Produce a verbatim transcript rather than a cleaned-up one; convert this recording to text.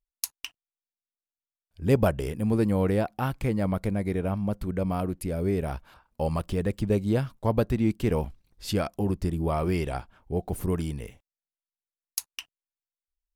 Labour Day nĩ mũthenya ũrĩa Akenya makenagĩrĩra matunda ma aruti a wĩra o makĩendekithagia kwambatĩrio ikĩro cia ũrutĩri wa wĩra gũkũ bũrũri-inĩ.